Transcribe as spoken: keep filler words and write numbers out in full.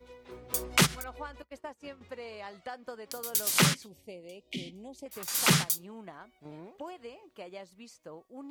Bueno, Juan, tú que estás siempre al tanto de todo lo que sucede, que no se te escapa ni una, ¿Mm? Puede que hayas visto un